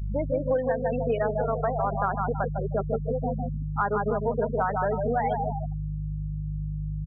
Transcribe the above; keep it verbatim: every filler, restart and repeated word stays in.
जिस कुल नकदी तेरह सौ रुपए और कांच के पत्थर जब्त किए गए। आरोपियों को गिरफ्तार कर दिया है।